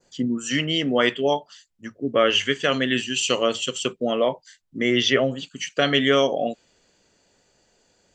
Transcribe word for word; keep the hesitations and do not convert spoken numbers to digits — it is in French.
qui nous unit, moi et toi. Du coup, bah, je vais fermer les yeux sur, euh, sur ce point-là, mais j'ai envie que tu t'améliores